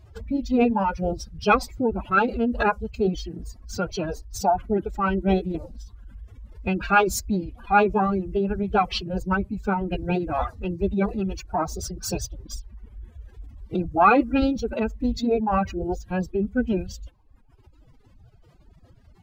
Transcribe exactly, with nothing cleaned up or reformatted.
The P G A modules just for the high-end applications, such as software-defined radios and high-speed, high-volume data reduction as might be found in radar and video image processing systems. A wide range of F P G A modules has been produced,